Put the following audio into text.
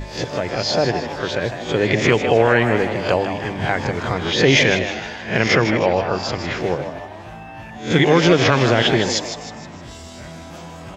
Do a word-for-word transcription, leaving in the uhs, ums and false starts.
like a sedative per se, so they can feel boring or they can dull the impact of a conversation, and I'm sure we've all heard some before. So the origin of the term was actually in